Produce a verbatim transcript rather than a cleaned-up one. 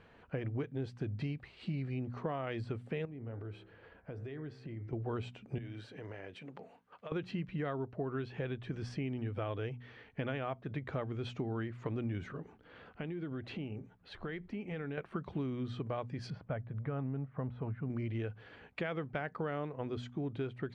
I had witnessed the deep heaving cries of family members as they received the worst news imaginable. Other T P R reporters headed to the scene in Uvalde, and I opted to cover the story from the newsroom. I knew the routine: scrape the internet for clues about the suspected gunman from social media, gather background on the school district's